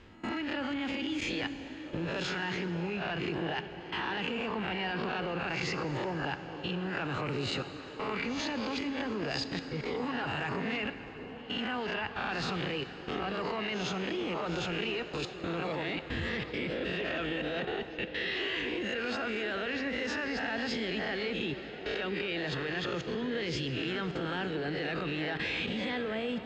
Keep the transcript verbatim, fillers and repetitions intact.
Encuentra a doña Felicia, un personaje muy particular, a la que hay que acompañar al tocador para que se componga, y nunca mejor dicho, porque usa dos dentaduras, una para comer y la otra para sonreír. Cuando come no sonríe, cuando sonríe pues no come. Entre los admiradores de César está la señorita Leti, que aunque las buenas costumbres impidan fumar durante la comida, ella lo ha hecho